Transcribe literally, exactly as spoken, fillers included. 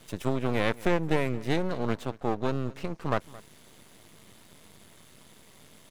조우종의 에프엠 대행진 오늘 첫 곡은 핑크 맛